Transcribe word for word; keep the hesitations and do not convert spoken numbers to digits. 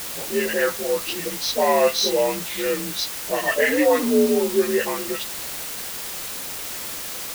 in airports, even spas, salons, gyms, uh, anyone who really understands